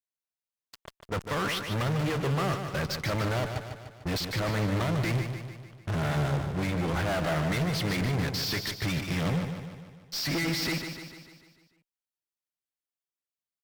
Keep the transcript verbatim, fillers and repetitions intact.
The first Monday of the month, that's coming up this coming Monday, uh, we will have our men's meeting at six p m C A C